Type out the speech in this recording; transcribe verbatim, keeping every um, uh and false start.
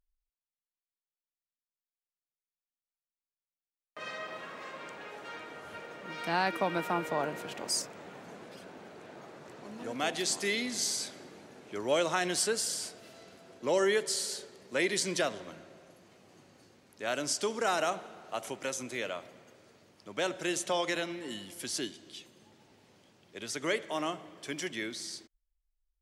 Där kommer fanfaren förstås. Your Majesties, Your Royal Highnesses, Laureates, Ladies and Gentlemen. Det är en stor ära att få presentera Nobelpristagaren i fysik. It is a great honor to introduce